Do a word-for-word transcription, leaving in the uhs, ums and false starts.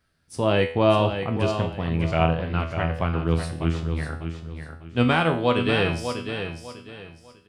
It's like, well, it's like, I'm just well, complaining just about it and not trying to find a real solution here. No matter what it is, what it is, what it is.